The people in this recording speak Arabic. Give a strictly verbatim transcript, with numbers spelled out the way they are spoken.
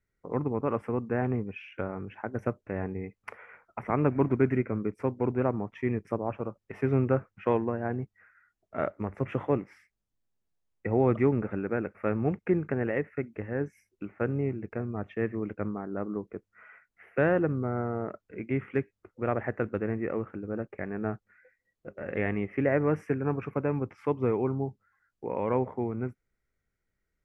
برضه موضوع الإصابات ده يعني مش مش حاجة ثابتة يعني. أصل عندك برضه بدري كان بيتصاب، برضه يلعب ماتشين يتصاب عشرة السيزون ده ما شاء الله يعني. آه، ما اتصابش خالص. هو ديونج خلي بالك، فممكن كان العيب في الجهاز الفني اللي كان مع تشافي واللي كان مع اللي قبله وكده. فلما جه فليك بيلعب الحته البدنيه دي قوي خلي بالك يعني. انا يعني في لعيبه بس اللي انا بشوفها دايما بتتصاب زي اولمو واراوخو والناس